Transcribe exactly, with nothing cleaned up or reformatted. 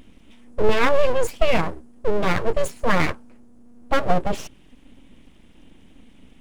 Now he was here, not with his flag, but with a